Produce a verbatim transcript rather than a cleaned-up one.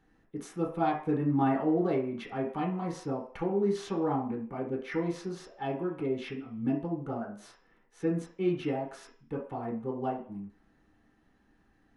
It's the fact that in my old age, I find myself totally surrounded by the choicest aggregation of mental duds since Ajax defied the lightning.